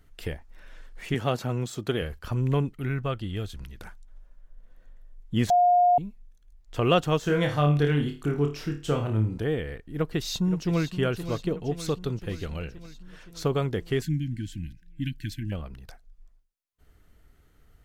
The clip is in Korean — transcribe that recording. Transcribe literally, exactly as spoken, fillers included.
이렇게 휘하 장수들의 갑론을박이 이어집니다. 이순신이 전라좌수영의 함대를 이끌고 출정하는데 이렇게 신중을 기할 수밖에 없었던 배경을 서강대 계승범 교수는 이렇게 설명합니다.